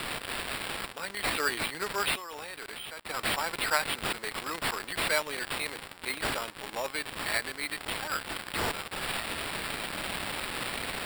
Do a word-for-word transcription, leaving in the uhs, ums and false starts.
My news story is Universal Orlando to shut down five attractions to make room for a new family entertainment based on beloved animated characters.